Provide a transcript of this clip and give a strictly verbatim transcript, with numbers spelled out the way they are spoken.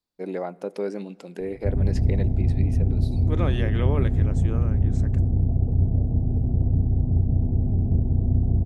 Se levanta todo ese montón de gérmenes que hay en el piso y se los... Bueno, y a Globo, la que la ciudad, o sea, que